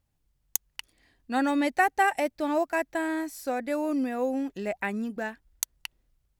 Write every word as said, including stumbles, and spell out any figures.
Nɔnɔmetata etɔ̃awo katã sɔ ɖe wo nɔewo ŋu le anyigba.